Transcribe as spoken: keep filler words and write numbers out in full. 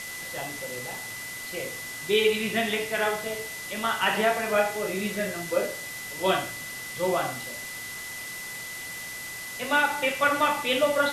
ચાલુ કરેલા છે. બે રિવિઝન લેક્ચર આવશે, એમાં આજે આપણે બાળકો રિવિઝન નંબર એક જોવાનું છે. એમાં પેપરમાં પહેલો પ્રશ્ન